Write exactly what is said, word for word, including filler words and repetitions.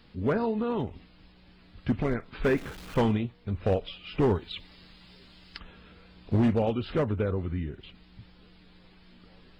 well known to plant fake, phony, and false stories. We've all discovered that over the years.